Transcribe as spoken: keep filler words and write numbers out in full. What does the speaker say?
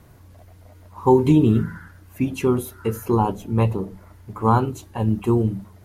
"Houdini" features a sludge metal, grunge and doom.